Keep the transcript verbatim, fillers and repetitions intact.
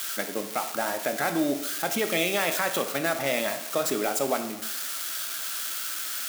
อาจจะโดนปรับได้แต่ถ้าดูถ้าเทียบกันง่ายๆค่าจดไม่น่าแพงอ่ะก็เสียเวลาสักวันนึง